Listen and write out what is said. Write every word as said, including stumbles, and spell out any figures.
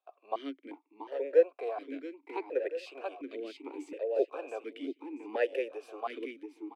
ꯃꯍꯥꯛꯅ ꯈꯨꯡꯒꯪ ꯀꯌꯥꯗ ꯊꯛꯅꯕ ꯏꯁꯤꯡꯒꯤ ꯑꯋꯥꯠꯄ ꯑꯁꯤ ꯀꯣꯛꯍꯟꯅꯕꯒꯤ ꯃꯥꯏꯀꯩꯗꯁꯨ